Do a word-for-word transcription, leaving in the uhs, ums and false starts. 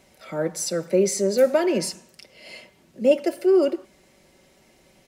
hearts or faces or bunnies. Make the food